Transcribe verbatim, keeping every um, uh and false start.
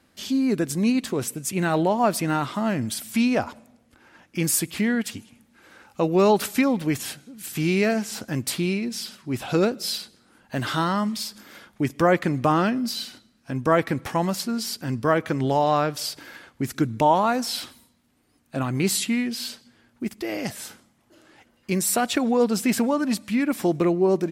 here that's near to us, that's in our lives, in our homes. Fear, insecurity, a world filled with fears and tears, with hurts and harms, with broken bones and broken promises and broken lives, with goodbyes and I miss yous, with death. In such a world as this, a world that is beautiful, but a world that